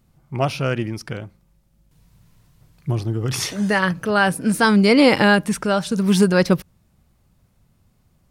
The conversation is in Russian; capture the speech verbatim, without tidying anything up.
Маша Ревинская. Можно говорить. Да, класс. На самом деле, ты сказал, что ты будешь задавать вопросы.